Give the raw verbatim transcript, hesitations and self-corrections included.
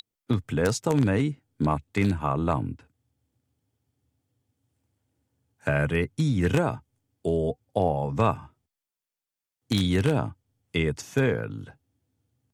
Uppläst av mig, Martin Halland. Här är Ira och Ava. Ira är ett föl.